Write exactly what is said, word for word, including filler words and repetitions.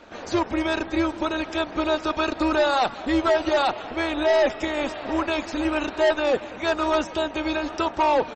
Su primer triunfo en el Campeonato Apertura. Y vaya, Velázquez, un ex Libertad, ganó bastante bien el Topo.